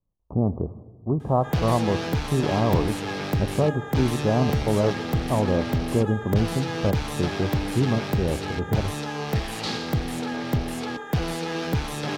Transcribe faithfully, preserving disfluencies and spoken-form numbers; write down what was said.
Kansas. We talked for almost two hours. I tried to squeeze it down and pull out all that good information, but there's just too much there, so we gotta